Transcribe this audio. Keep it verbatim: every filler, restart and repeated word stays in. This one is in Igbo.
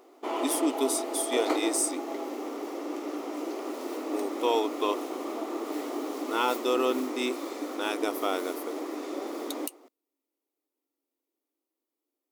isi ụtọ suya na-esi ụtọ ụtọ na-adọrọ ndị na-agafe agafe.